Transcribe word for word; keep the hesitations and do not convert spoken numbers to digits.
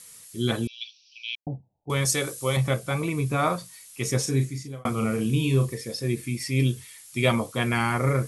Las pueden ser, pueden estar tan limitadas que se hace difícil abandonar el nido, que se hace difícil, digamos, ganar